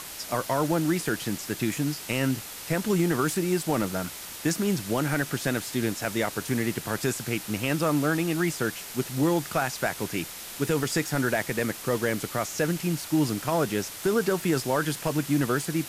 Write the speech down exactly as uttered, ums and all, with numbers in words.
are R one research institutions, and Temple University is one of them. This means one hundred percent of students have the opportunity to participate in hands-on learning and research with world-class faculty. With over six hundred academic programs across seventeen schools and colleges, Philadelphia's largest public university